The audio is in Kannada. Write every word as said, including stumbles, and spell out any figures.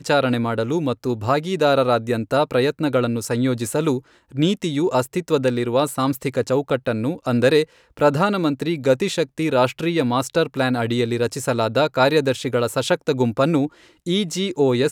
ಮೇಲ್ವಿಚಾರಣೆ ಮಾಡಲು ಮತ್ತು ಭಾಗೀದಾರರಾದ್ಯಂತ ಪ್ರಯತ್ನಗಳನ್ನು ಸಂಯೋಜಿಸಲು ನೀತಿಯು ಅಸ್ತಿತ್ವದಲ್ಲಿರುವ ಸಾಂಸ್ಥಿಕ ಚೌಕಟ್ಟನ್ನು ಅಂದರೆ ಪ್ರಧಾನಮಂತ್ರಿ ಗತಿ ಶಕ್ತಿ ರಾಷ್ಟ್ರೀಯ ಮಾಸ್ಟರ್ ಪ್ಲಾನ್ ಅಡಿಯಲ್ಲಿ ರಚಿಸಲಾದ ಕಾರ್ಯದರ್ಶಿಗಳ ಸಶಕ್ತ ಗುಂಪನ್ನು ಇ ಜಿ ಒ ಎಸ್